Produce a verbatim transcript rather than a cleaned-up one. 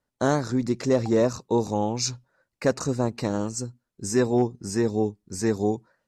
un rue des Clairières Orange, quatre-vingt-quinze, zéro zéro zéro